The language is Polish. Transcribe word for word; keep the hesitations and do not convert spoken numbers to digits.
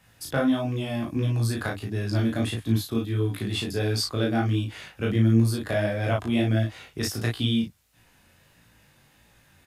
Spełnia u mnie, u mnie muzyka, kiedy zamykam się w tym studiu, kiedy siedzę z kolegami, robimy muzykę, rapujemy. Jest to taki